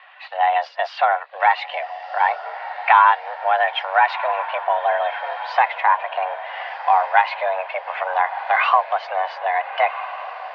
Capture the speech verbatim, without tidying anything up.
today as, as sort of rescue, right? God, whether it's rescuing people literally from sex trafficking or rescuing people from their, their hopelessness, their addiction,